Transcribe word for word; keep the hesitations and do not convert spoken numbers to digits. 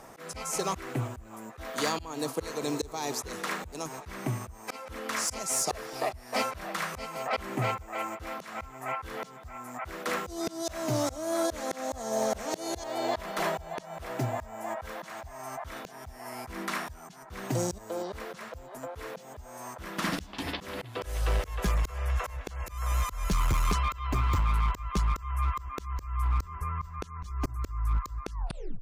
You know? Yeah, man, they forget them the vibes there, you know? Yes, sir.